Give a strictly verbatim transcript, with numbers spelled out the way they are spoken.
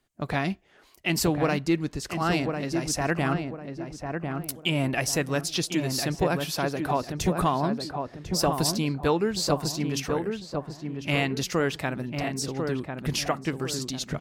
Okay. And so okay. what I did with this client so is I, I sat her down is I sat her down and I said, let's just do this simple I exercise. I call it the two columns, self-esteem builders, self-esteem destroyers, and destroyers kind of an intent. So we'll do constructive versus destructive.